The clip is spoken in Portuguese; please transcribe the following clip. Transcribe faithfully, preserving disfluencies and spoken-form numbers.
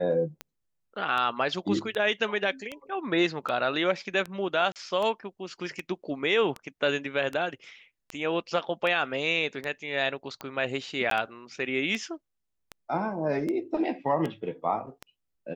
É... Ah, mas o cuscuz daí também da clínica é o mesmo, cara. Ali eu acho que deve mudar só que o cuscuz que tu comeu, que tu tá dizendo de verdade, tinha outros acompanhamentos, né? Tinha, era um cuscuz mais recheado, não seria isso? Ah, aí também é forma de preparo. É,